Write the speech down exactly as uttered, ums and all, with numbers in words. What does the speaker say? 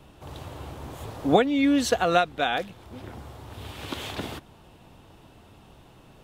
When you use a lap bag,